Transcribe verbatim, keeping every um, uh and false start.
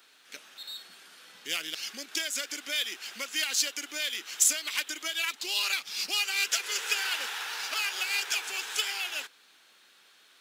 يعني ممتازة دربالي، ما تضيعش يا دربالي، سامح الدربالي يلعب كورة والهدف الثالث، الهدف الثالث.